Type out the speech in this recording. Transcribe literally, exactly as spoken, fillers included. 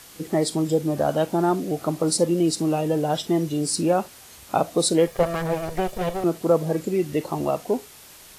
लिखना है इसमुल जद में दादा का नाम, वो कंपलसरी नहीं, इसमुल आइला लास्ट नेम, जिनसिया आपको सिलेक्ट करना है। मैं पूरा भर के भी दिखाऊंगा आपको।